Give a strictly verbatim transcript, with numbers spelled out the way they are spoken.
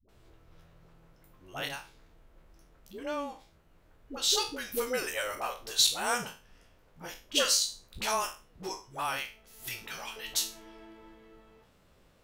Leia. You know, there's something familiar about this man. I just can't put my finger on it.